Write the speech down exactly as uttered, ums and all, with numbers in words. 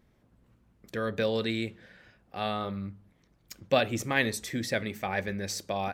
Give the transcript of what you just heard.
durability. Um, but he's minus two seventy-five in this spot.